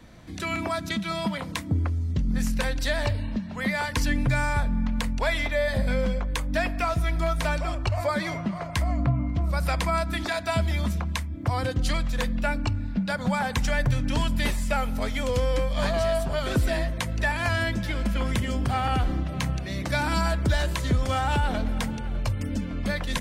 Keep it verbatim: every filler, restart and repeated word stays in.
Doing what you doing, Mister J. Reaction God, where you there? Ten thousand guns salute for you. For supporting shatter music, all the truth to the talk. That be why I try to do this song for you. I just want to say thank you to you all. May God bless you all. Make it